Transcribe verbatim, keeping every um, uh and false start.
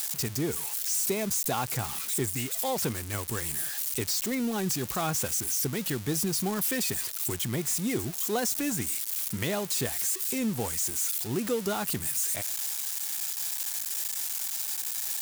to do. Stamps dot com is the ultimate no-brainer. It streamlines your processes to make your business more efficient, which makes you less busy. Mail checks, invoices, legal documents.